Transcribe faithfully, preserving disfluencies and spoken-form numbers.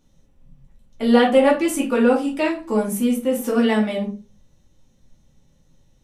La terapia psicológica consiste solamente